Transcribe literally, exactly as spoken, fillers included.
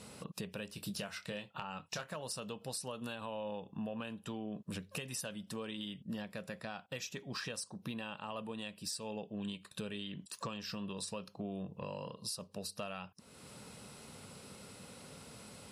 tie preteky ťažké a čakalo sa do posledného momentu, že kedy sa vytvorí nejaká taká ešte užšia skupina alebo nejaký solo únik, ktorý v konečnom dôsledku sa postará